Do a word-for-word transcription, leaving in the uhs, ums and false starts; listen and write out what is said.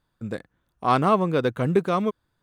இருந்தேன், ஆனா அவங்க அத கண்டுக்காம